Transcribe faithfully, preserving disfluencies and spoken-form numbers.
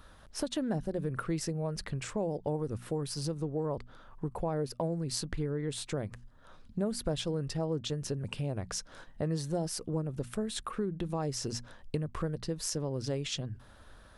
Such a method of increasing one's control over the forces of the world requires only superior strength, no special intelligence and mechanics, and is thus one of the first crude devices in a primitive civilization.